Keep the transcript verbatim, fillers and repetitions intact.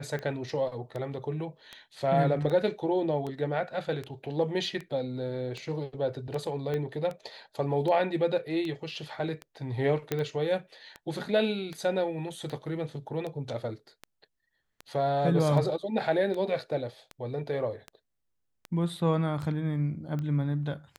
سكن وشقق والكلام ده كله. امم. فلما جت الكورونا والجامعات قفلت والطلاب مشيت، بقى الشغل بقت الدراسه اونلاين وكده. فالموضوع عندي بدأ ايه يخش في حاله انهيار كده شويه. وفي خلال سنه ونص تقريبا في الكورونا كنت قفلت. حلو فبس قوي. حظ- اظن حاليا الوضع اختلف، ولا انت ايه رايك؟ بص، هو انا خليني قبل ما نبدأ